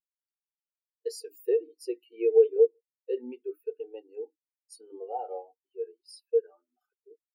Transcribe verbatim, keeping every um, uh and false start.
Asebter yettak-iyi i wayeḍ almi d-ufiɣ iman-iw ttnemḍaṛeɣ gar yisefra n Mexluf.